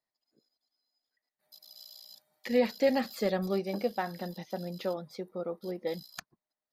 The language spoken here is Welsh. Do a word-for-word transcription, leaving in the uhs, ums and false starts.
Dyddiadur natur am flwyddyn gyfan gan Bethan Wyn Jones yw bwrw blwyddyn.